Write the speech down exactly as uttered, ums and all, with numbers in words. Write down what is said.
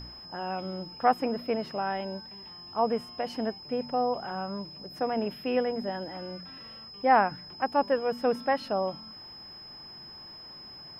um, crossing the finish line, all these passionate people um, with so many feelings, and, and yeah, I thought it was so special.